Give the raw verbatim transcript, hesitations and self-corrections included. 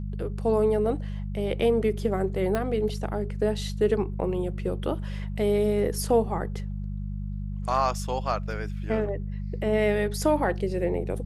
Polonya'nın e, en büyük eventlerinden, benim işte arkadaşlarım onun yapıyordu. E, So Hard. Aa, So Hard, evet biliyorum. Evet. E, So Hard gecelerine gidiyorduk.